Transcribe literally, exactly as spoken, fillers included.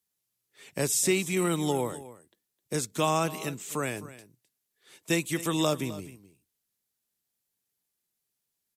as Savior and Lord, as God and friend. Thank you for loving me.